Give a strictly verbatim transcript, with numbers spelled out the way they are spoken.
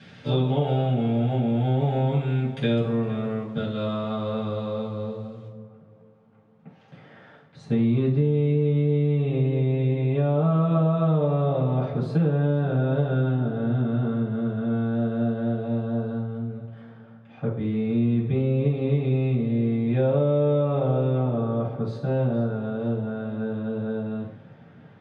غموم كربلاء سيدي يا حسين حبيبي يا حسين